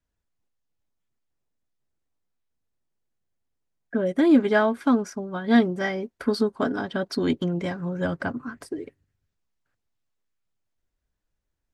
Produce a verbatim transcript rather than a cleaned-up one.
对，但也比较放松吧。像你在图书馆啊，就要注意音量，或者要干嘛之类的。